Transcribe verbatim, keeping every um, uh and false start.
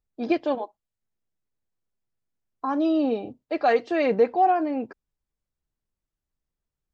이게 좀, 어- 아니, 그러니까 애초에 내 거라는